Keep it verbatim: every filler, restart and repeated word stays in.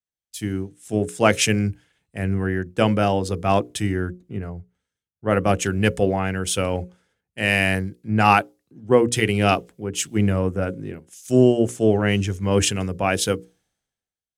to full flexion and where your dumbbell is about to your, you know, right about your nipple line or so, and not rotating up, which we know that, you know, full, full range of motion on the bicep